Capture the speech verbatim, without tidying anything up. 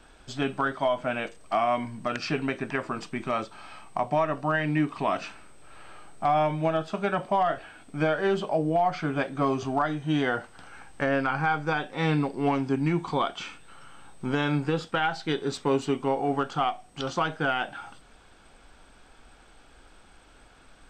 did break off in it, um, but it shouldn't make a difference because I bought a brand new clutch. Um, when I took it apart, there is a washer that goes right here, and I have that in on the new clutch. Then this basket is supposed to go over top just like that.